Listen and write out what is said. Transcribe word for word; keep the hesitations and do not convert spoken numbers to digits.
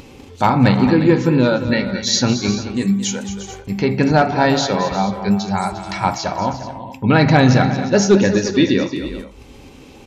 把每一个月份的那个声音念准，你可以跟着他拍手，然后跟着他踏脚。我们来看一下 ，Let's look at this video.